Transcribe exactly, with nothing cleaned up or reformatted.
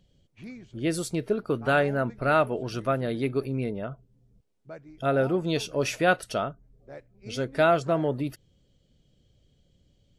Jezus nie tylko daje nam prawo używania Jego imienia, ale również oświadcza, że każda modlitwa